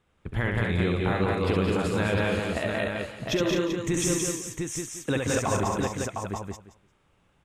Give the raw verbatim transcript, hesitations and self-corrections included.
Apparently, you know, Jill just now. Jill, this is, this is, like, obvious, like, obvious.